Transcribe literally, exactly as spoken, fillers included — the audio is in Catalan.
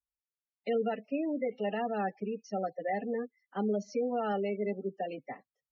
El barquer ho declarava a crits a la taverna amb la seua alegre brutalitat.